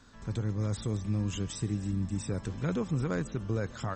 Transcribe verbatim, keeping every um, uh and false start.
которая была создана уже в середине десятых годов, называется Black Heart.